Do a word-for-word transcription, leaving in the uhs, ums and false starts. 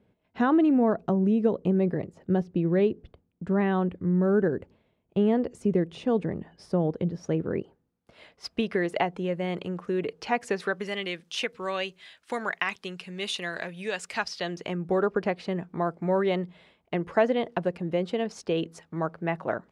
How many more illegal immigrants must be raped, drowned, murdered, and see their children sold into slavery? Speakers at the event include Texas Representative Chip Roy, former acting commissioner of U S Customs and Border Protection Mark Morgan, and President of the Convention of States Mark Meckler.